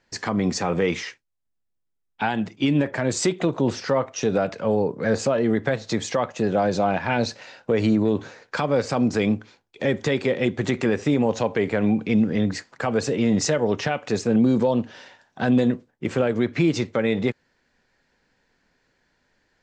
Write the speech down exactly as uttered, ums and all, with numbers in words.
coming salvation. And in the kind of cyclical structure that, or a slightly repetitive structure that Isaiah has, where he will cover something, take a, a particular theme or topic and in, in cover in several chapters, then move on, and then, if you like, repeat it, but in a different